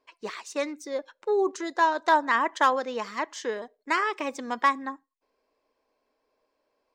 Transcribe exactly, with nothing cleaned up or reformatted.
牙仙子不知道到哪找我的牙齿，那该怎么办呢？